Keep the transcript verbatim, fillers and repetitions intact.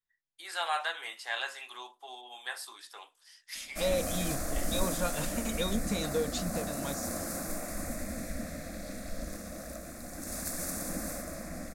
Isoladamente, elas em grupo me assustam. É, e eu já, eu entendo, eu te entendo, mas